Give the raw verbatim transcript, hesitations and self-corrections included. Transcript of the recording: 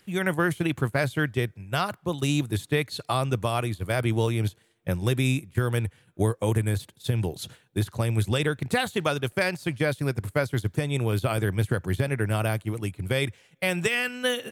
University professor did not believe the sticks on the bodies of Abby Williams and Libby German were Odinist symbols. This claim was later contested by the defense, suggesting that the professor's opinion was either misrepresented or not accurately conveyed. And then